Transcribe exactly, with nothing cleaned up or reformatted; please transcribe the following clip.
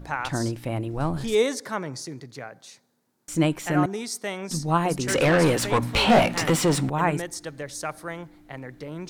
pass. Attorney Fannie Willis. He is coming soon to judge. Snakes and, and on these things, why these areas were picked. This is why. In the midst of their suffering and their danger.